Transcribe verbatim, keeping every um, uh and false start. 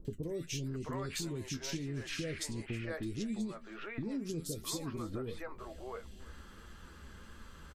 прочному на течению части комнаты жизни нужно совсем другое.